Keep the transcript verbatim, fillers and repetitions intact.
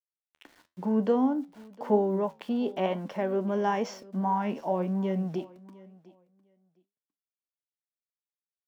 Gyudon Korokke and Caramelized Maui Onion Dip